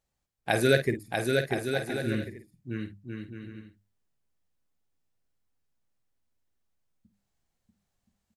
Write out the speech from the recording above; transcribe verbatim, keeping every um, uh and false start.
عايز اقول لك كده، عايز اقول لك كده، عايز اقول لك كده. مم. مم. مم. مم.